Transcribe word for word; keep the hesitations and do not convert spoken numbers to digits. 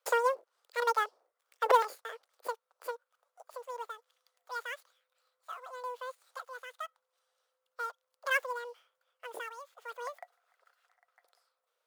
show you how to make a, a bluish uh, some, some, some food with um, soy sauce. So what you're going to do first, get the soy sauce cup, and get all three of them on the saw wave, the fourth wave.